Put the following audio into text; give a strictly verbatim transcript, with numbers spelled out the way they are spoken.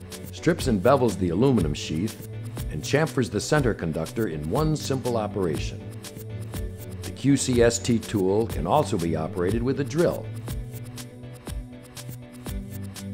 strips and bevels the aluminum sheath, and chamfers the center conductor in one simple operation. The Q C S T tool can also be operated with a drill.